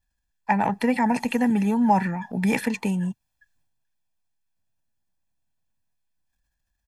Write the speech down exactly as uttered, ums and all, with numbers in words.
انا قلت لك عملت كده مليون مرة وبيقفل تاني.